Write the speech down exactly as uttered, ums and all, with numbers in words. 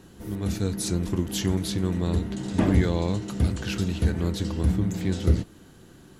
Nummer vierzehn, Produktionszielnummer New York, Landgeschwindigkeit neunzehn Komma fünf, vierundzwanzig